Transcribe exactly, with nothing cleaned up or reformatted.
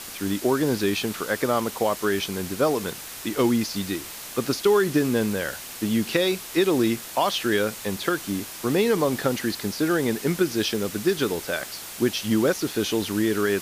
through the Organization for Economic Cooperation and Development, the O E C D. But the story didn't end there. The U K, Italy, Austria, and Turkey remain among countries considering an imposition of a digital tax, which U S officials reiterated